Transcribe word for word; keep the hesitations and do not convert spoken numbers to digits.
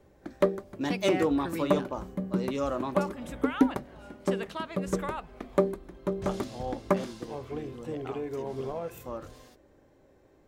Men ändå man får jobba och göra någonting. Welcome to Brown, to the club in the scrub. Att ha äldre för